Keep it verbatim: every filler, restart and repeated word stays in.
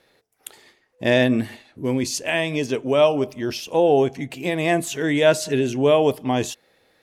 And when we sang, is it well with your soul? If you can't answer, yes, it is well with my soul.